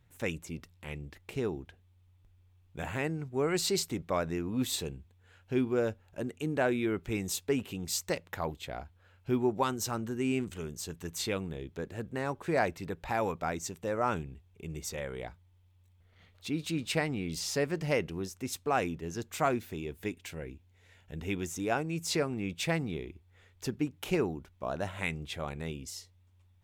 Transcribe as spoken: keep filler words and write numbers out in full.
fated and killed. The Han were assisted by the Usun, who were an Indo-European speaking steppe culture who were once under the influence of the Xiongnu but had now created a power base of their own in this area. Zhiji Chanyu's severed head was displayed as a trophy of victory, and he was the only Xiongnu Chanyu to be killed by the Han Chinese.